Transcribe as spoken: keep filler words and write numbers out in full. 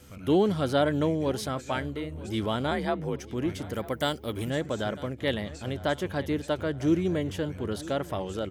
दोन हजार णव वर्सा पांडेन दीवाना ह्या भोजपुरी चित्रपटांत अभिनय पदार्पण केलें आनी ताचे खातीर ताका ज्युरी मेन्शन पुरस्कार फावो जालो.